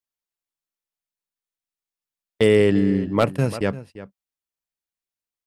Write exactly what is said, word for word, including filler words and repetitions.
El martes hacía